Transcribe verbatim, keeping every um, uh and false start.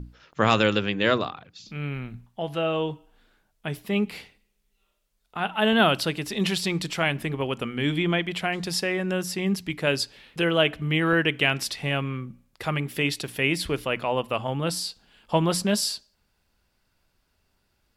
for how they're living their lives. Mm. Although I think, I, I don't know, it's like it's interesting to try and think about what the movie might be trying to say in those scenes, because they're like mirrored against him coming face to face with like all of the homeless homelessness.